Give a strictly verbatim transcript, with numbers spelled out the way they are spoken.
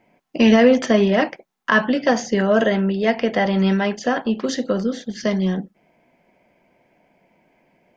Erabiltzaileak aplikazio horren bilaketaren emaitza ikusiko du zuzenean.